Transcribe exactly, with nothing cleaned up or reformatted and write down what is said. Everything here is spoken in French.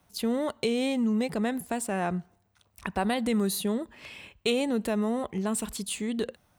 et nous met quand même face à, à pas mal d'émotions, et notamment l'incertitude